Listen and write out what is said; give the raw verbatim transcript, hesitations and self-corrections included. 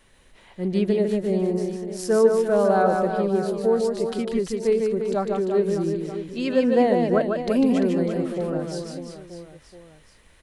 And even if things so fell out that he was forced to keep his faith with Doctor Livesey, even then, what danger lay before us?